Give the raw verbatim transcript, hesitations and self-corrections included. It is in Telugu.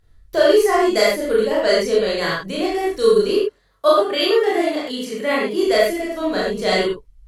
తొలిసారి దర్శకుడిగా పరిచయమైన దినకర్ తూగుదీప్, ఒక ప్రేమ కథ అయిన ఈ చిత్రానికి దర్శకత్వం వహించారు.